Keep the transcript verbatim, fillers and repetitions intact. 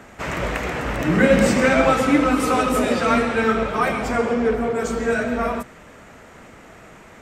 Mit der Nummer siebenundzwanzig eine weite Runde von der Spielerkampf.